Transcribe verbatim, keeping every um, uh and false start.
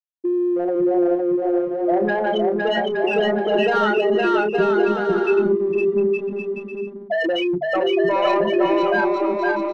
أليس الله